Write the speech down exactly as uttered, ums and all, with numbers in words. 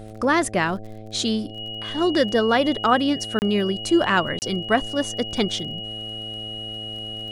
Glasgow, she held a delighted audience for nearly two hours in breathless attention.